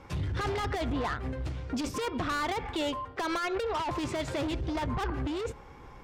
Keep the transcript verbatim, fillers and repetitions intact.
हमला कर दिया, जिससे भारत के कमांडिंग ऑफिसर सहित लगभग बीस